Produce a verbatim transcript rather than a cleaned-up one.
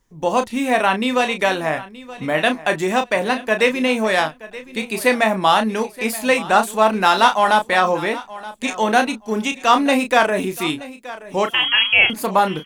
ਬਹੁਤ ਹੀ ਹੈਰਾਨੀ ਵਾਲੀ ਗੱਲ ਹੈ, ਮੈਡਮ, ਅਜਿਹਾ ਪਹਿਲਾਂ ਕਦੇ ਵੀ ਨਹੀਂ ਹੋਇਆ ਕਿ ਕਿਸੇ ਮਹਿਮਾਨ ਨੂੰ ਇਸ ਲਈ ਦਸ ਵਾਰ ਨਾਲਾਂ ਆਉਣਾ ਪਿਆ ਹੋਵੇ ਕਿ ਉਨ੍ਹਾਂ ਦੀ ਕੁੰਜੀ ਕੰਮ ਨਹੀਂ ਕਰ ਰਹੀ ਸੀ। ਹੋਟਲ ਸੰਬੰਧ